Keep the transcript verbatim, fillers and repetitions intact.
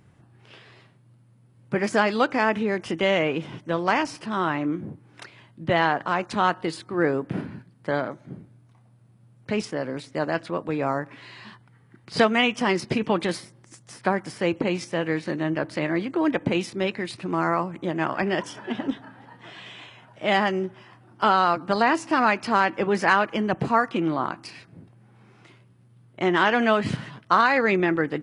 But as I look out here today, the last time that I taught this group, the pace setters, yeah, that's what we are. So many times people just start to say pace setters and end up saying, are you going to pacemakers tomorrow? You know, and that's, and, and uh, the last time I taught, it was out in the parking lot. And I don't know if I remember the